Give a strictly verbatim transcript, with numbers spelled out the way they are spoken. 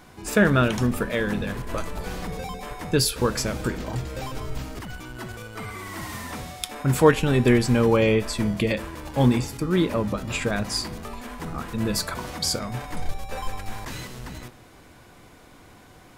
It's a fair amount of room for error there, but this works out pretty well. Unfortunately, there is no way to get only three L button strats uh, in this column, so